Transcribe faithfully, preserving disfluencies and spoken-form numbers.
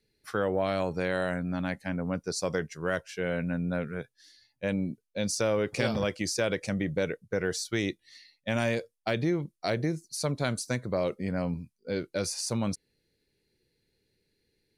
for a while there, and then I kind of went this other direction, and uh, and and so it can, yeah. like you said, it can be bitter, bittersweet. And I I do I do sometimes think about, you know, as someone